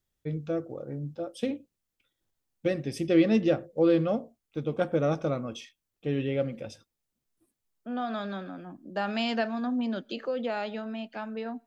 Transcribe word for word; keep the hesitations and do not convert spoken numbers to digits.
treinta, cuarenta, sí, veinte. Si te vienes ya, o de no, te toca esperar hasta la noche, que yo llegue a mi casa. No, no, no, no, no. Dame, dame unos minuticos, ya yo me cambio